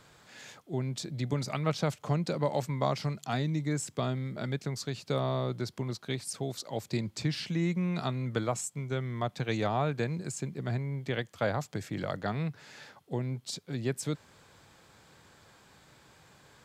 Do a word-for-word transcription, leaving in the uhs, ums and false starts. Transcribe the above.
Und die Bundesanwaltschaft konnte aber offenbar schon einiges beim Ermittlungsrichter des Bundesgerichtshofs auf den Tisch legen an belastendem Material, denn es sind immerhin direkt drei Haftbefehle ergangen. Und jetzt wird